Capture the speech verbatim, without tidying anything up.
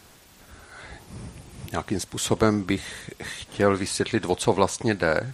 Nějakým způsobem bych chtěl vysvětlit, o co vlastně jde.